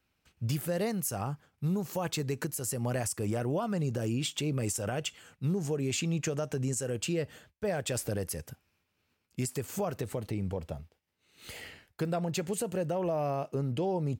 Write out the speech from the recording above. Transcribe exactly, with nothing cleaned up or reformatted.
Diferența nu face decât să se mărească, iar oamenii de aici, cei mai săraci, nu vor ieși niciodată din sărăcie pe această rețetă. Este foarte, foarte important. Când am început să predau la, în două mii